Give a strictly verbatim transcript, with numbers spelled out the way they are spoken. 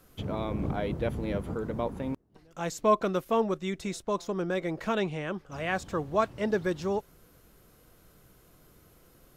Um, I definitely have heard about things. I spoke on the phone with U T spokeswoman Megan Cunningham. I asked her what individual